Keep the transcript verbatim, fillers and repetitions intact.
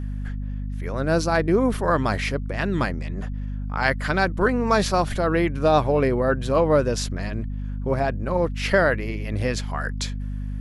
Feeling as I do for my ship and my men, I cannot bring myself to read the holy words over this man who had no charity in his heart.